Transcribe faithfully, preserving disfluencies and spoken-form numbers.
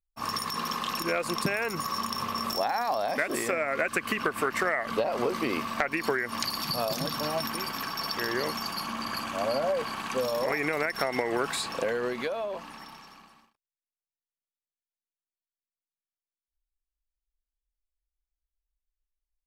two thousand ten. Wow, actually, that's uh, that's a keeper for a trout. That would be. How deep were you? Uh, one point one feet. There you go. All right. So. Well, you know that combo works. There we go.